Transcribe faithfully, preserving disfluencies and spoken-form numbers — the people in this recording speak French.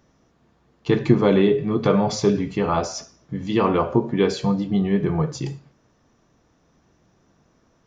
Quelques vallées, notamment celle du Queyras, virent leur population diminuer de moitié.